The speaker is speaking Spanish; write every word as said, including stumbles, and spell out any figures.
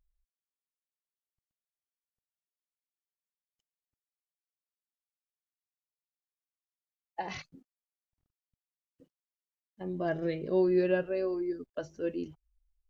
Ah, la embarré, obvio, era re obvio, pastoril.